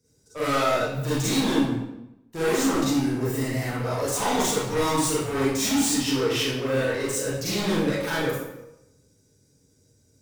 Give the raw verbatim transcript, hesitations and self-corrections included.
uh, the demon, there is no demon within Annabelle. It's almost a Bram Stoker two situation where it's a demon that kind of